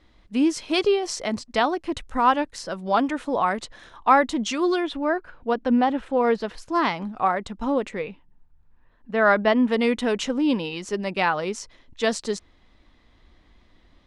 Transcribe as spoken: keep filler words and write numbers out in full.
These hideous and delicate products of wonderful art are to jewelers' work what the metaphors of slang are to poetry. There are Benvenuto Cellinis in the galleys, just as